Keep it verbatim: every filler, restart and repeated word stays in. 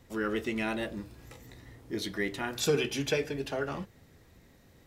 for everything on it, and it was a great time. So did you take the guitar down?